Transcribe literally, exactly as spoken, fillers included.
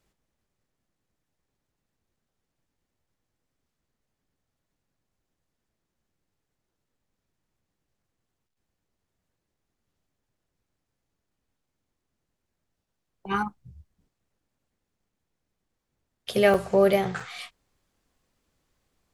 Wow, qué locura.